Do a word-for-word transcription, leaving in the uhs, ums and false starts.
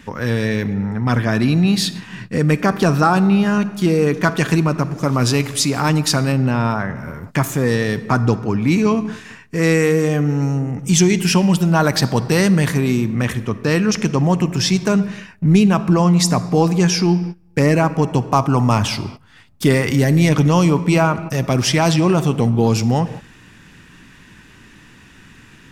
ε, μαργαρίνης, ε, με κάποια δάνεια και κάποια χρήματα που είχαν μαζέψει άνοιξαν ένα καφεπαντοπωλείο. Ε, η ζωή τους όμως δεν άλλαξε ποτέ μέχρι, μέχρι το τέλος και το μότο τους ήταν «Μην απλώνεις τα πόδια σου πέρα από το πάπλωμά σου». Και η Ανnie Ernaux, η οποία ε, παρουσιάζει όλο αυτόν τον κόσμο,